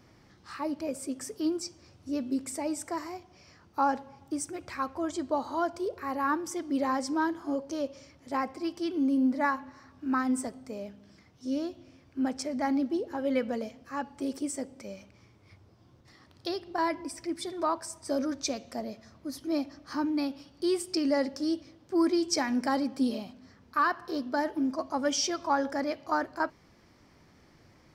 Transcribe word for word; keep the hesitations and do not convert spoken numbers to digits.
Height है six inch, ये big size का है और इसमें ठाकुर जी बहुत ही आराम से विराजमान होके रात्रि की निंद्रा मान सकते हैं। ये मच्छरदानी भी अवेलेबल है, आप देख ही सकते हैं। एक बार डिस्क्रिप्शन बॉक्स ज़रूर चेक करें, उसमें हमने इस डीलर की पूरी जानकारी दी है। आप एक बार उनको अवश्य कॉल करें और अब